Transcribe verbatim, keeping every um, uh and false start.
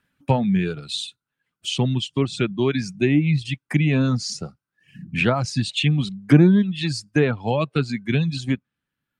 Palmeiras. Somos torcedores desde criança. Já assistimos grandes derrotas e grandes vitórias